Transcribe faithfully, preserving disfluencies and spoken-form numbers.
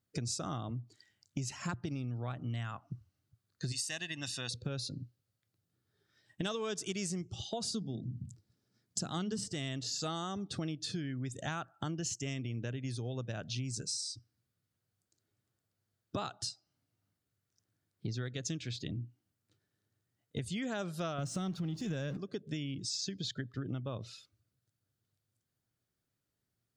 second psalm is happening right now because he said it in the first person. In other words, it is impossible to understand Psalm twenty-two without understanding that it is all about Jesus. But here's where it gets interesting. If you have uh, Psalm twenty-two there, look at the superscript written above.